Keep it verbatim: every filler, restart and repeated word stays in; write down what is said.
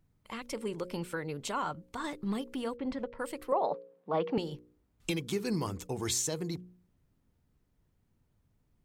actively looking for a new job, but might be open to the perfect role, like me. In a given month, over seventy